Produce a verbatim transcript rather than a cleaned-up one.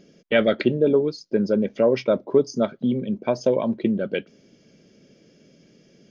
Er war kinderlos, denn seine Frau starb kurz nach ihm in Passau am Kinderbett.